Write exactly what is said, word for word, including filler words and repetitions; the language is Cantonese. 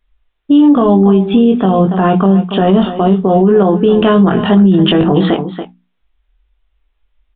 邊個會知道大角咀海寶路邊間雲吞麵最好食